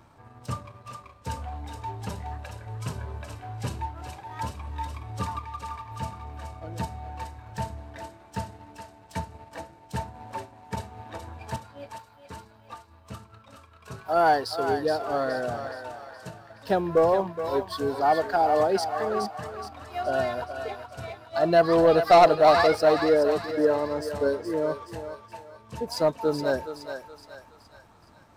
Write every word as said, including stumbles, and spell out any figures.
Alright, so we got our uh, Kimbo, which is avocado ice cream. Uh, I never would have thought about this idea, to be honest, but you know, it's something that